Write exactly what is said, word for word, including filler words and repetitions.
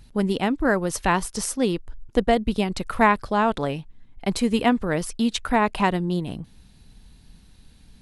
When the emperor was fast asleep, the bed began to crack loudly, and to the empress each crack had a meaning.